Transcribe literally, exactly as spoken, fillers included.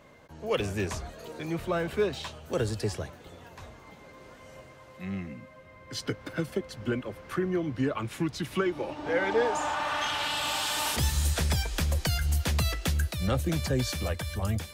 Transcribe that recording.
What is this? The new flying fish. What does it taste like? Mmm. It's the perfect blend of premium beer and fruity flavor. There it is. Nothing tastes like flying fish.